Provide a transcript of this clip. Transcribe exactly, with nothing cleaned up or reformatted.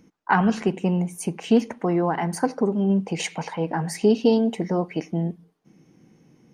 Амал гэдэг нь сэгхийлт буюу амьсгал түргэн тэгш болохыг амсхийхийн чөлөөг хэлнэ.